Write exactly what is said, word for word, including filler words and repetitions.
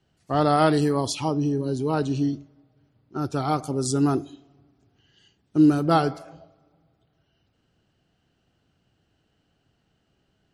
وعلى آله وأصحابه وأزواجه ما تعاقب الزمان. أما بعد،